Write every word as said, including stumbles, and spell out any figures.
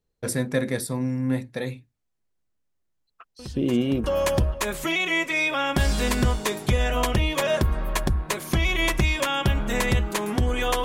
center que son un estrés. Sí, Definitivamente no te quiero ni ver. Definitivamente esto murió.